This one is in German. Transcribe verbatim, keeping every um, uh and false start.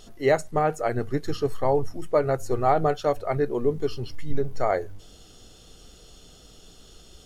erstmals eine britische Frauenfußballnationalmannschaft an den Olympischen Spielen teil.